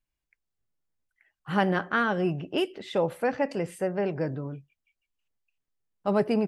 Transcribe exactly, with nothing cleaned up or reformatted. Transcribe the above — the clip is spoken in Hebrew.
הנאה רגעית שהופכת לסבל גדול. אבל אם